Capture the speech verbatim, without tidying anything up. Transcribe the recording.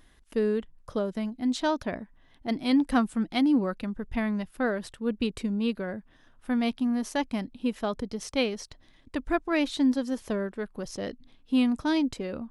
food, clothing, and shelter. An income from any work in preparing the first would be too meager. For making the second he felt a distaste. The preparations of the third requisite he inclined to.